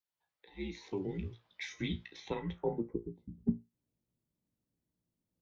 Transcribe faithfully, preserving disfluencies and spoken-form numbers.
A thorn tree stands on the property.